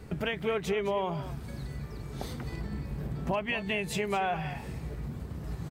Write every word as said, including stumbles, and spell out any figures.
Priključimo pobjednicima.